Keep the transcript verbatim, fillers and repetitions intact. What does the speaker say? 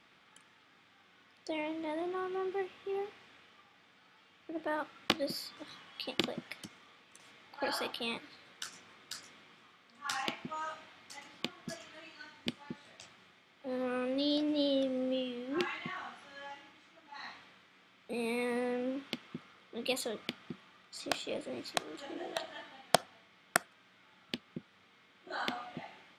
Is there another non-member here? What about this? Oh, can't click. Of course I can't. Um, Nini Mew. And I guess I'll see if she has any tools.